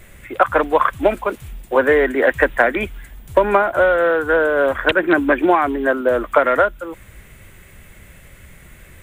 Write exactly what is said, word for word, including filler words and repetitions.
في أقرب وقت ممكن، وهذا اللي أكدت عليه. ثم خرجنا بمجموعة من القرارات